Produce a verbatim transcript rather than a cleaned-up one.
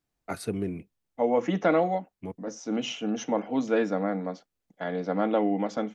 احسن مني. هو في تنوع، ما- بس مش مش ملحوظ زي زمان مثلا. يعني زمان لو مثلا